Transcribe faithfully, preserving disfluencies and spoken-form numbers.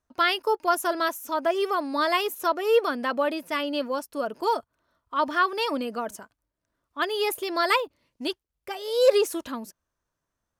तपाईँको पसलमा सदैव मलाई सबैभन्दा बढी चाहिने वस्तुहरूको अभाव नै हुने गर्छ अनि यसले मलाई निकै रिस उठाउँछ।